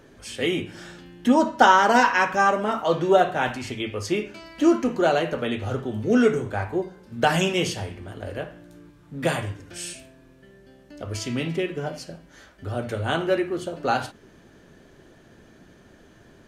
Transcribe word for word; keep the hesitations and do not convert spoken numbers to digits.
सही। त्यो तारा आकारमा अदुवा काटिसकेपछि त्यो टुक्रालाई तपाईले घरको मूल ढोकाको दाहिने साइडमा लगेर गाडिदिनुस्। अब सिमेन्टेड घर छ, घर ढलान गरेको छ, प्लास्टिक